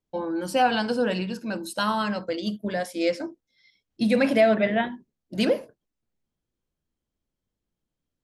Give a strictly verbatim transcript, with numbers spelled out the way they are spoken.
o, no sé, hablando sobre libros que me gustaban o películas y eso. Y yo me quería volver a... Dime.